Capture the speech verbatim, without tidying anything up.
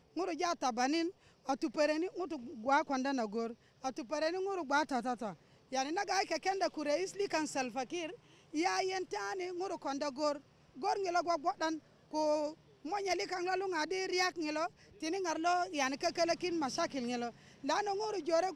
nguru jata banin atupereni ngutu gwa kwanda na gor atupereni nguru gwa tatata yani naga ka kenda kure isli kan Salfakir ya yentani nguru kwanda gor gor ngelo gwa gwadan ko monyali kan lalu ngade riak ngelo tini ngarlo yani kakalakin masakil ngelo lano nguru jore